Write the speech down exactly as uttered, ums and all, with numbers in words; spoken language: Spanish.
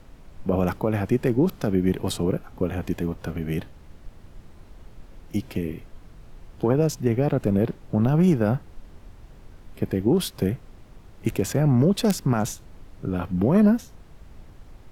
bajo las cuales a ti te gusta vivir o sobre las cuales a ti te gusta vivir. Y que puedas llegar a tener una vida que te guste y que sean muchas más las buenas